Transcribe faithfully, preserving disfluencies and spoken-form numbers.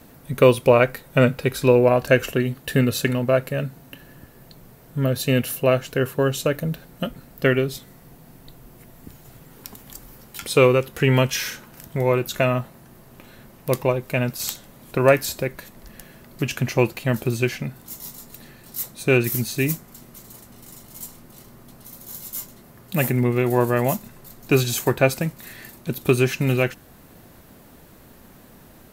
it goes black, and it takes a little while to actually tune the signal back in. You might have seen it flash there for a second. Oh, there it is. So that's pretty much what it's gonna look like, and it's the right stick which controls the camera position. So as you can see, I can move it wherever I want. This is just for testing. Its position is actually